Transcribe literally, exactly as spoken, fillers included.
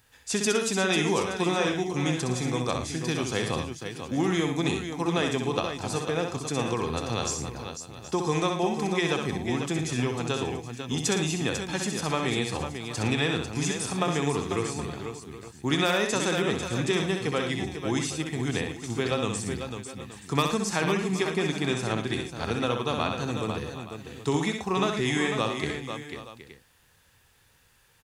실제로 지난해 유월 코로나십구 국민정신건강 실태조사에선 우울 위험군이 코로나 이전보다 다섯 배나 급증한 걸로 나타났습니다. 또 건강보험 통계에 잡힌 우울증 진료 환자도 이천이십 년 팔십사만 명에서 작년에는 구십삼만 명으로 늘었습니다. 우리나라의 자살률은 경제협력개발기구 오이시디 평균의 두 배가 넘습니다. 그만큼 삶을 힘겹게 느끼는 사람들이 다른 나라보다 많다는 건데, 더욱이 코로나 대유행과 함께